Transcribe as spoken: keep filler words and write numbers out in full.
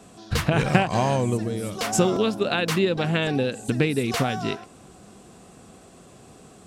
Yeah, all the way up. So what's the idea behind the, the Bay Day project?